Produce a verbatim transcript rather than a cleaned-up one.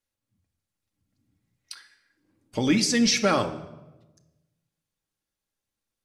Police in Schwelm